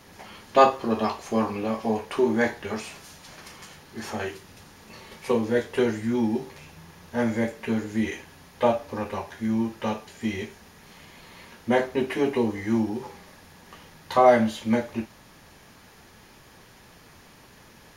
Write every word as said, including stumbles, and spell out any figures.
dot product formula of two vectors. If I so vector u and vector v, dot product u dot v, magnitude of u times magnitude